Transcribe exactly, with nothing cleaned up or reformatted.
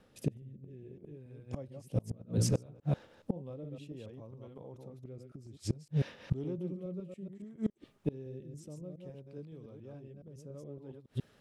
işte e, Pakistan var mesela. Onlara bir şey yapalım, böyle ortalık biraz kızışsın. Böyle durumlarda çünkü e, insanlar kenetleniyorlar. Yani mesela orada